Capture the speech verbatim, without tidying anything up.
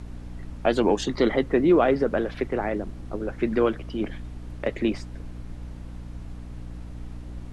عايز ابقى وصلت للحته دي، وعايز ابقى لفيت العالم او لفيت دول كتير اتليست.